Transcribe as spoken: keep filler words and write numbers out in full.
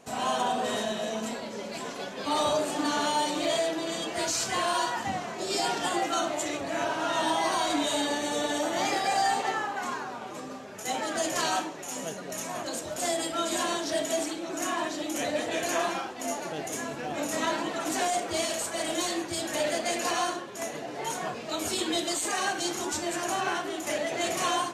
Poznajemy ten świat, jeden w oczy granie. D B D K to skutery wojaże bez ich wrażeń. B D D K to koncerty, eksperymenty. B D D K to filmy, wystawy, huczne zabawy. B D D K